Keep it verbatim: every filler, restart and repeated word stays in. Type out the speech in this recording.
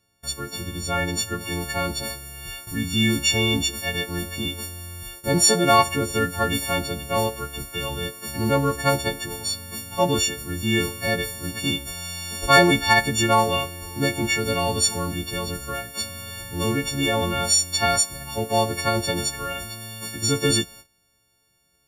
Expert to the design and scripting content. Review, change, edit, repeat. Then send it off to a third-party content developer to build it in a number of content tools. Publish it, review, edit, repeat. Finally, package it all up, making sure that all the SCORM details are correct. Load it to the L M S, test, and hope all the content is correct. Because if there's a